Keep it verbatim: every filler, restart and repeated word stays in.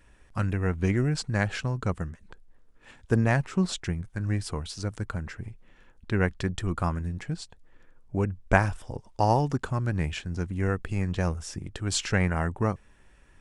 Under a vigorous national government, the natural strength and resources of the country, directed to a common interest, would baffle all the combinations of European jealousy to restrain our growth.